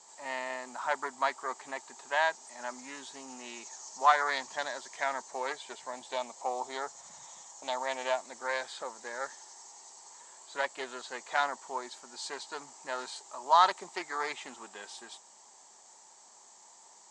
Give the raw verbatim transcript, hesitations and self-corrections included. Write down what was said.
and the hybrid micro connected to that, and I'm using the wire antenna as a counterpoise, just runs down the pole here, and I ran it out in the grass over there. So that gives us a counterpoise for the system. Now there's a lot of configurations with this. There's